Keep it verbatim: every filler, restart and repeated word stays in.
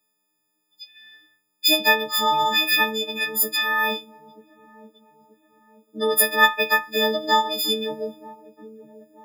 ฉันต้องขอให้ครั้งนี้เป็นครั้งสุดท้ายหนูจะกลับไปตักเตือนลูกน้องในทีมหนู